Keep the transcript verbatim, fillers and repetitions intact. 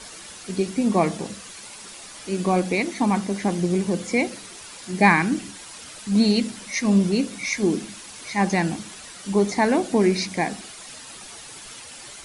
এটি একটি গল্প। এই গল্পের সমার্থক শব্দগুলো হচ্ছে গান, গীত, সঙ্গীত, সুর, সাজানো, গোছালো, পরিষ্কার।